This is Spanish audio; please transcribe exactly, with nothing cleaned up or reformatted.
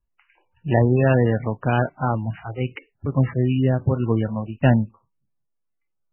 La idea de derrocar a Mossadegh fue concebida por el gobierno británico.